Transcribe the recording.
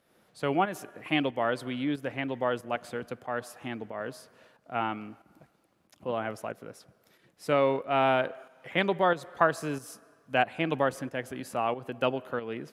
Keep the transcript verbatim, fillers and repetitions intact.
So one is handlebars. We use the handlebars lexer to parse handlebars. Um, hold on, I have a slide for this. So uh, handlebars parses that handlebar syntax that you saw with the double curlies.